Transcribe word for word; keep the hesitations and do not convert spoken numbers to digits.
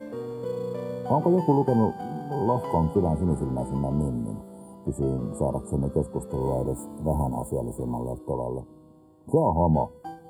Onko joku lukenut Lohkon kylän sinisilmäisimmän Minnin? Kysyin saadakseni keskustelua edes vähän asiallisemmalle tolalle. Se on homo.